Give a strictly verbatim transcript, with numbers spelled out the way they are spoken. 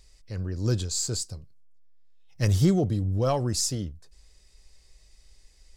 and religious system, and he will be well received.